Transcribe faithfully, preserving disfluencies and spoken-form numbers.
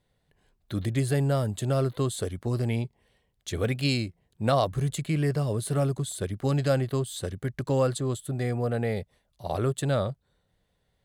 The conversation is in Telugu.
తుది డిజైన్ నా అంచనాలతో సరిపోదని, చివరికి నా అభిరుచికి లేదా అవసరాలకు సరిపోని దానితో సరిపెట్టుకోవాల్సి వస్తుందేమోననే ఆలోచన.